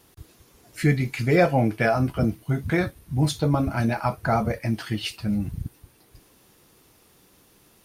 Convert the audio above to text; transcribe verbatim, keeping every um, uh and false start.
Für die Querung der anderen Brücke musste man eine Abgabe entrichten.